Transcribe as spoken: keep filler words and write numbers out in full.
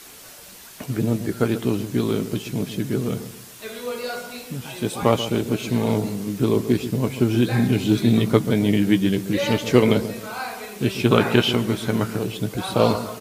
Винод Бихари тоже белое, почему все белое? Все спрашивают, почему белого Кришну вообще в жизни, в жизни никогда не видели. Кришна черный. И Шрила Кешав Госвами Махарадж написал.